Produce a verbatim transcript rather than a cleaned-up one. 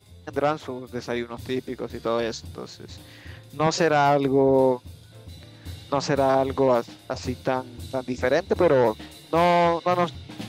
tendrán sus desayunos típicos y todo eso, entonces no será algo no será algo así tan tan diferente, pero no no nos